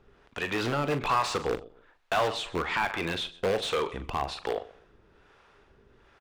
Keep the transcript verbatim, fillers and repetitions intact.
But it is not impossible, else were happiness also impossible.